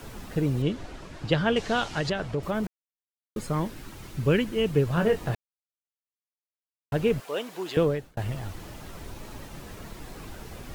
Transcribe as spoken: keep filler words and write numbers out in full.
ᱟᱹᱠᱷᱨᱤᱧᱤᱡ ᱡᱟᱦᱟᱸ ᱞᱮᱠᱟ ᱟᱡᱟᱜ ᱫᱚᱠᱟᱱ ᱥᱟᱶ ᱵᱟᱹᱲᱤᱡ ᱮ ᱵᱮᱵᱷᱟᱨᱮᱫ ᱛᱟᱦᱮᱸ ᱵᱷᱟᱜᱮ ᱵᱟᱹᱧ ᱵᱩᱡᱷᱟᱹᱣᱮᱫ ᱛᱟᱦᱮᱸᱜᱼᱟ ᱾